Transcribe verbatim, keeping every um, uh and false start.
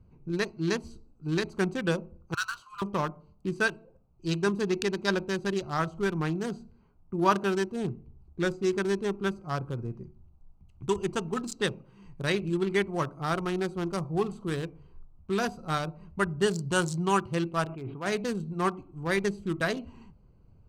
let, let's let's consider another school of thought कि sir एकदम से देखे तो क्या लगता है सर ये are square minus two are कर देते हैं प्लस ए कर देते हैं प्लस आर कर देते हैं. तो it's a good step, right? You will get what are minus one का whole square plus are, but this does not help are case. Why it is not, why it is futile?